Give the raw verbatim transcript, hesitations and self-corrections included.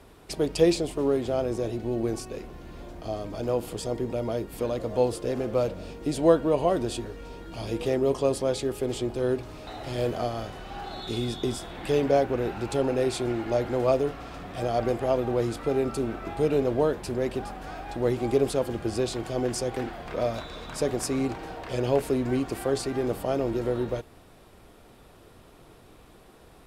Expectations for Rajon is that he will win state. Um, I know for some people that might feel like a bold statement, but he's worked real hard this year. Uh, he came real close last year, finishing third, and uh, he's, he's came back with a determination like no other. And I've been proud of the way he's put into put in the work to make it to where he can get himself in a position, come in second uh, second seed, and hopefully meet the first seed in the final and give everybody.